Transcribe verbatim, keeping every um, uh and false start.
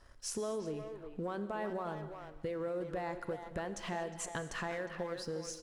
Slowly, one by one, they rode back with bent heads and tired horses,